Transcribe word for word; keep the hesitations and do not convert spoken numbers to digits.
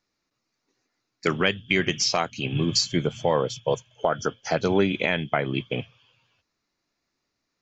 The red-bearded Saki moves through the forest both quadrupedally and by leaping.